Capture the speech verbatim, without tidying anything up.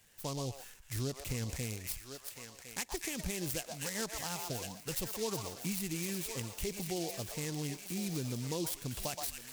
funnel drip campaigns. ActiveCampaign is that rare platform that's affordable, easy to use, and capable of handling even the most complex